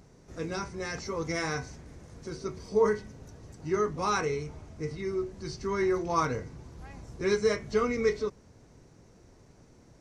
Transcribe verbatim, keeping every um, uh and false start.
enough natural gas to support your body if you destroy your water. There's that Joni Mitchell